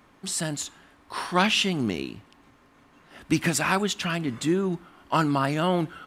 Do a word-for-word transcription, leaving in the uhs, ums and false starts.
sense crushing me because I was trying to do on my own